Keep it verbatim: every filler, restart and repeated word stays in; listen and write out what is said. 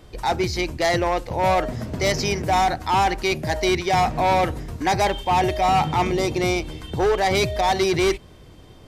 अभिषेक गहलोत और तहसीलदार आर के खतेरिया और नगर पालिका अमले ने हो रहे काली रेत